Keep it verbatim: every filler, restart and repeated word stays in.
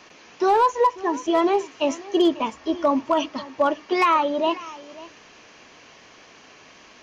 Todas las canciones escritas y compuestas por Claire